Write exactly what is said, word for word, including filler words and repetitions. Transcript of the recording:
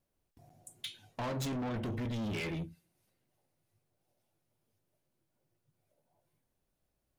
Oggi molto più di ieri.